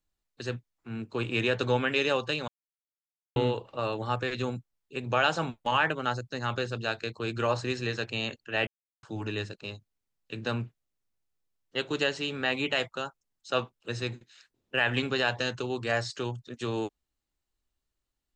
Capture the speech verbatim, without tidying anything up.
जैसे हम्म, कोई एरिया तो गवर्नमेंट एरिया होता ही है, तो हम्म। अ, वहाँ पे जो एक बड़ा सा मार्ट बना सकते हैं, यहाँ पे सब जाके कोई ग्रोसरीज ले सकें, रेडी फूड ले सकें एकदम, या कुछ ऐसी मैगी टाइप का। सब जैसे ट्रैवलिंग पे जाते हैं तो वो गैस स्टोव जो